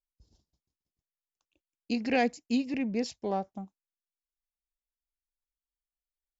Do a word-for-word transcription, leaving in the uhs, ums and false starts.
играть игры бесплатно